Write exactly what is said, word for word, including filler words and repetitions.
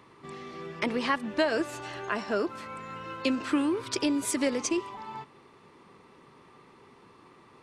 And we have both, I hope, improved in civility.